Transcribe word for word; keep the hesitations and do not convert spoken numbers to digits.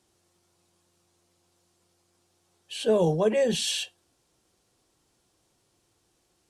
So what is...